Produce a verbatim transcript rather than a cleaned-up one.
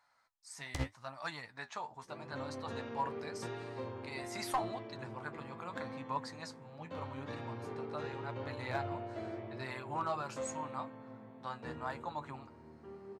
Sí, totalmente. Oye, de hecho, justamente ¿no? estos deportes que sí son útiles, por ejemplo, yo creo que el kickboxing es muy, pero muy útil cuando se trata de una pelea, ¿no? De uno versus uno, donde no hay como que un